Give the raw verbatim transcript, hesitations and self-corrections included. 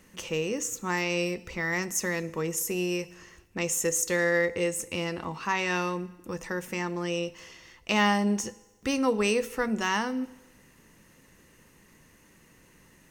case. My parents are in Boise. My sister is in Ohio with her family. And being away from them